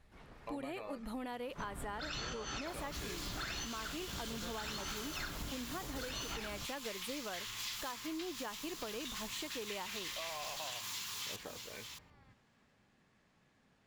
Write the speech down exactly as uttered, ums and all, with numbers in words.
पुढे उद्भवणारे आजार रोखण्यासाठी मागील अनुभवांमधून पुन्हा धडे शिकण्याच्या गरजेवर काहींनी जाहीरपणे भाष्य केले आहे.